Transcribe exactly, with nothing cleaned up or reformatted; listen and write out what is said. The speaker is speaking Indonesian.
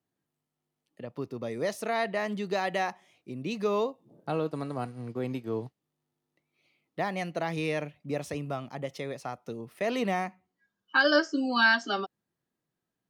Ada Putu Bayu Westra dan juga ada Indigo. Halo teman-teman, gue Indigo. Dan yang terakhir, biar seimbang, ada cewek satu, Felina. Halo semua, selamat